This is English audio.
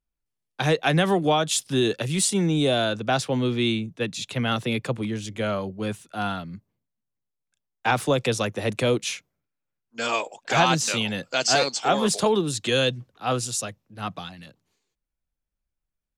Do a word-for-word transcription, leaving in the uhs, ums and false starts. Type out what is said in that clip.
I I never watched the. Have you seen the uh, the basketball movie that just came out? I think a couple years ago with um, Affleck as like the head coach. No, God, I haven't no. seen it. That sounds I, horrible. I was told it was good. I was just like not buying it.